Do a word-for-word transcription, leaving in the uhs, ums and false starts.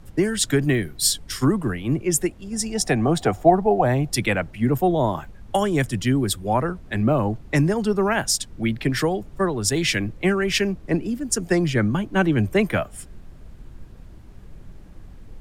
There's good news. TruGreen is the easiest and most affordable way to get a beautiful lawn. All you have to do is water and mow, and they'll do the rest. Weed control, fertilization, aeration, and even some things you might not even think of.